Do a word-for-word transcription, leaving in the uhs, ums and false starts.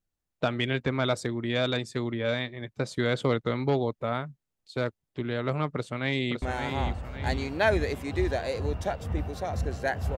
También el tema de la seguridad, la inseguridad en, en estas ciudades, sobre todo en Bogotá. O sea, tú le hablas a una persona y... Persona y, persona y and you know that if you do that, it will touch people's hearts because that's what